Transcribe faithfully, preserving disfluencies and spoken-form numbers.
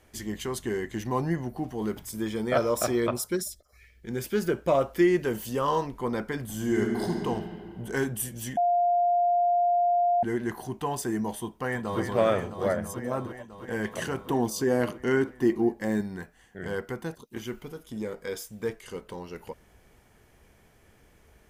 C'est quelque chose que, que je m'ennuie beaucoup pour le petit déjeuner. Alors, c'est une espèce, une espèce de pâté de viande qu'on appelle du euh, crouton. Du, euh, du, du... Le, le crouton, c'est des morceaux de pain dans, un, pain, dans ouais. une salade. Euh, creton, C R E T O N. Euh, peut-être, je, peut-être qu'il y a un S, des cretons, je crois.